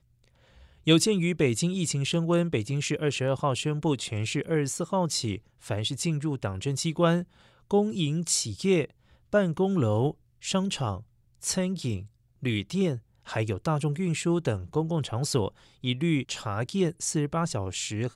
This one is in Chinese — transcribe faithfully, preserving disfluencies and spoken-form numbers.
有鉴于北京疫情升温，北京市二十二号宣布，全市二十四号起，凡是进入党政机关、公营企业、办公楼、商场、餐饮、旅店，还有大众运输等公共场所，一律查验四十八小时